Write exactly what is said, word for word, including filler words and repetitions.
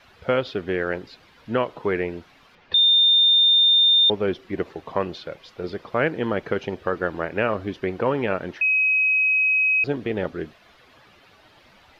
perseverance, not quitting, all those beautiful concepts. There's a client in my coaching program right now who's been going out and hasn't been able to